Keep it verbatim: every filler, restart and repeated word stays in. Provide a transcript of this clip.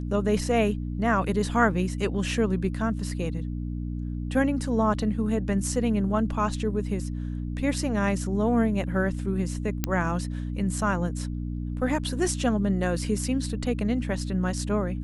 Though they say, now it is Harvey's, it will surely be confiscated. Turning to Lawton, who had been sitting in one posture with his piercing eyes lowering at her through his thick brows, in silence, "Perhaps this gentleman knows. He seems to take an interest in my story."